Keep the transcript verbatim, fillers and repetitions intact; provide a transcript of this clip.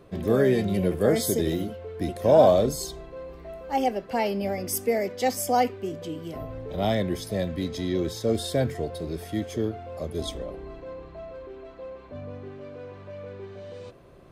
Gurion University because I have a pioneering spirit just like B G U. And I understand B G U is so central to the future of Israel.